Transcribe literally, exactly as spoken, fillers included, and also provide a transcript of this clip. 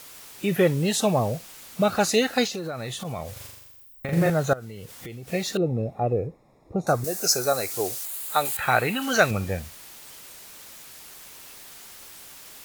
इभेन्टनि समाव माखासे खायसो जानाय समाव मेनेजारनि बेनिफ्राय सोलोंनो आरो फोसाबनो गोसो जानायखौ आं थारैनो मोजां मोनदों।